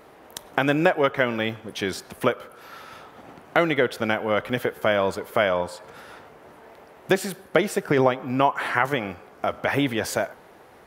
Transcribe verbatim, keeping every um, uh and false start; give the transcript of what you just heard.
And then network only, which is the flip, only go to the network, and if it fails, it fails. This is basically like not having a behavior set